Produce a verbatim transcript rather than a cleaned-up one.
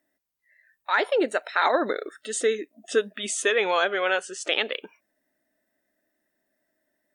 I think it's a power move to say to be sitting while everyone else is standing.